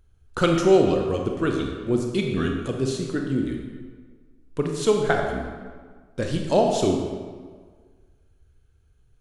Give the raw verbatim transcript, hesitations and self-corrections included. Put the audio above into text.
Controller of the prison was ignorant of the secret union, but it so happened that he also